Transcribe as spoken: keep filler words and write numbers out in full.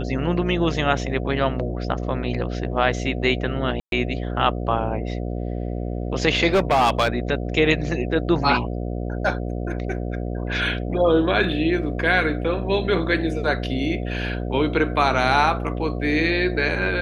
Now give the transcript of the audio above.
Num domingozinho assim, depois do almoço, na família, você vai, se deita numa rede, rapaz. Você chega bábado e tá querendo tá dormir. Ah. Não, imagino, cara. Então vou me organizar aqui, vou me preparar para poder, né,